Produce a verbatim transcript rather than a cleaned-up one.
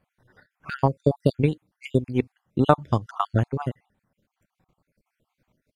เขาคงจะไม่ลืมหยิบล่องของเขามาด้วย